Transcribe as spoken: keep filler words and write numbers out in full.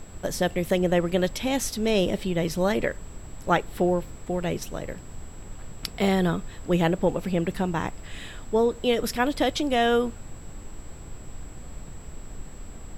But Stephanie thinking they were going to test me a few days later, like four four days later. And uh, we had an appointment for him to come back. Well, you know, it was kind of touch and go.